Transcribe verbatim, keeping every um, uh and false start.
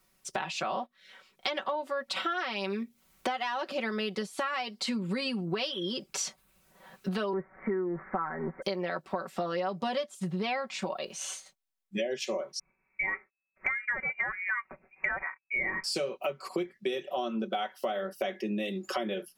special. And over time, that allocator may decide to re-weight those two funds in their portfolio, but it's their choice. Their choice. So a quick bit on the backfire effect and then kind of